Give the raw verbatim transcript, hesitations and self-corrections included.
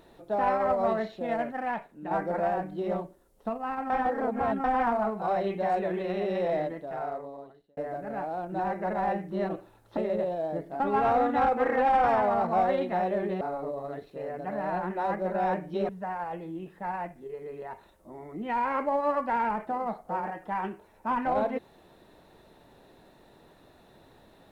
Того щедро наградил, слава Романовой доле. Того щедро наградил, славно бравой доле. Того щедро наградил. Вдали ходил я, у меня богатов паркан, а ноги